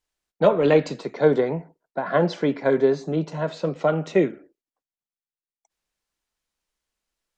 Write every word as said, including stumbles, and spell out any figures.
Not related to coding, but hands-free coders need to have some fun too.